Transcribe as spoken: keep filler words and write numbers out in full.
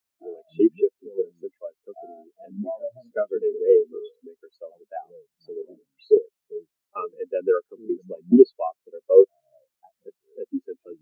you know, like shapeshifted to a centralized company and discovered a way for us to make ourselves a balance. So we're going to pursue it. Um, and then there are companies like Uniswap that are both a decentralized